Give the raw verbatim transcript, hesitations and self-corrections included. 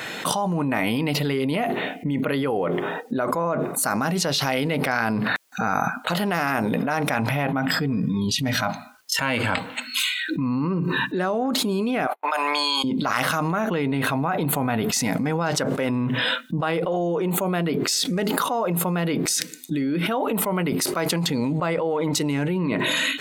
ข้อมูลไหนในทะเลเนี้ยมีประโยชน์แล้วก็สามารถที่จะใช้ในการพัฒนาด้านการแพทย์มากขึ้นอย่างนี้ใช่ไหมครับใช่ครับอืมแล้วทีนี้เนี่ยมันมีหลายคำมากเลยในคำว่า informatics เนี่ยไม่ว่าจะเป็น bio informatics medical informatics หรือ health informatics ไปจนถึง bio engineering เนี่ย